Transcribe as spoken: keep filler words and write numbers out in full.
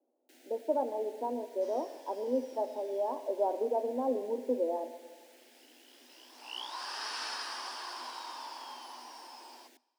Beste bat nahi izanez gero, administratzailea edo arduraduna limurtu behar.